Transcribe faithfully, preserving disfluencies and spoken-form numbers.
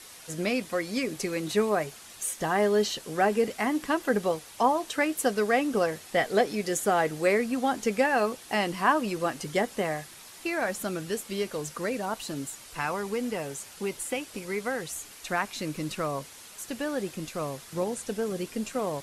is made for you to enjoy. Stylish, rugged, and comfortable, all traits of the Wrangler that let you decide where you want to go and how you want to get there. Here are some of this vehicle's great options: power windows with safety reverse, traction control, stability control, roll stability control,